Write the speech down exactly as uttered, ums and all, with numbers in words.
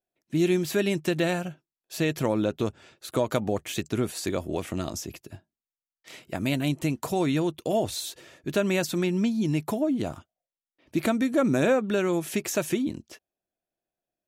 Vi ryms väl inte där, säger trollet och skakar bort sitt rufsiga hår från ansiktet. Jag menar inte en koja åt oss, utan mer som en minikoja. Vi kan bygga möbler och fixa fint.